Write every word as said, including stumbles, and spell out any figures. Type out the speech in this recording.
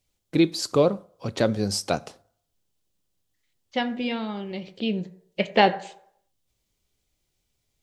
Creep Score o Champion Stat. Champion Skin. Stats.